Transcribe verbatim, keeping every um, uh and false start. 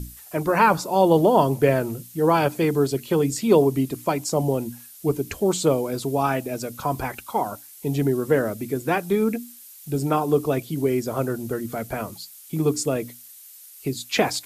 and perhaps all along, Ben, Uriah Faber's Achilles heel would be to fight someone with a torso as wide as a compact car in Jimmy Rivera, because that dude does not look like he weighs one hundred thirty-five pounds. He looks like his chest